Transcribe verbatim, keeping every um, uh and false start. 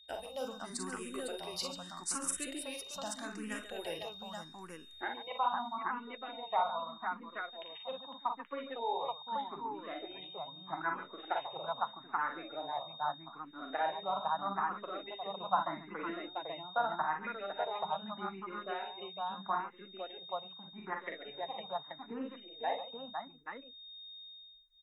विभिन्न रूप में जोडिएको बताउँछ संस्कृति बीच डाक्टर वीणा पौडेल वीणा पौडेल हामी नेपालमा हामी नेपाली चाडपर्व चाडपर्व त्यसको सबैको भूमिका हाम्रो शास्त्र र धार्मिक क्रम धार्मिक क्रम धार्मिक धार्मिक धार्मिक विशेष रूपमा चाहिँ तर धार्मिक धार्मिक देवी देवता परिस्थिति परिस्थिति व्याख्या गरिरहेका छन्